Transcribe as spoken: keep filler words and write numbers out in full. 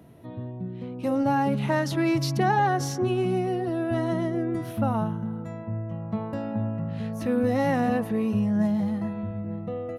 Your light has reached us near and far, through every land.